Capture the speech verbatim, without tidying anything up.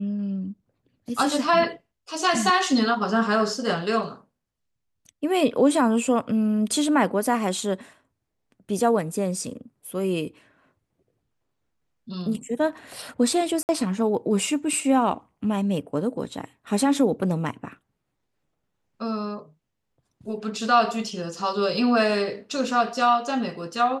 嗯，哎，而且它其实还。它现在嗯。三十年了，好像还有四点六呢。因为我想着说，嗯，其实买国债还是比较稳健型，所以你嗯，觉得我现在就在想说，我我需不需要买美国的国债？好像是我不能买吧？呃，我不知道具体的操作，因为这个是要交在美国交